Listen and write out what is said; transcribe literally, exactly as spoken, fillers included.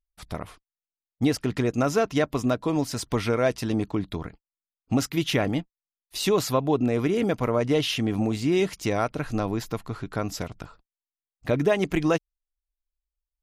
авторов. Несколько лет назад я познакомился с пожирателями культуры. Москвичами, все свободное время проводящими в музеях, театрах, на выставках и концертах. Когда они пригласили